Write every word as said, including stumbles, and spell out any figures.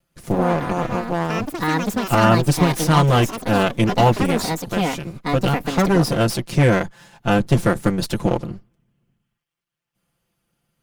For uh, um, this might sound um, like, this might sound like uh, an obvious how question, uh, but uh, how does uh, secure uh, differ from Mister Corbyn?